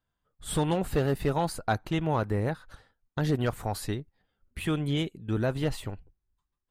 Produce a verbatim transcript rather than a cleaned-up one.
Son nom fait référence à Clément Ader, ingénieur français, pionnier de l'aviation.